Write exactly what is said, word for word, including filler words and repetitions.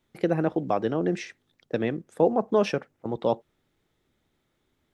كده هناخد بعضنا ونمشي. تمام، فهم اتناشر، فمتوقع